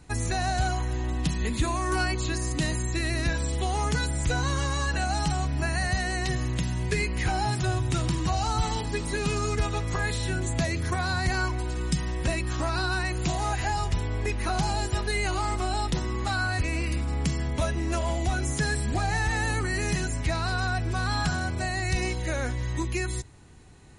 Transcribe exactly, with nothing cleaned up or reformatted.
And your righteousness is for a son of man. Because of the multitude of oppressions, they cry out, they cry for help because of the arm of the mighty. But no one says, where is God, my maker, who gives